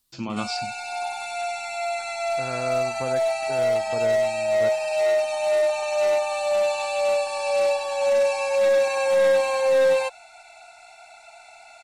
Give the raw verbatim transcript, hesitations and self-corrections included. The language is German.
mal lassen. Äh, bei der, äh, bei der, bei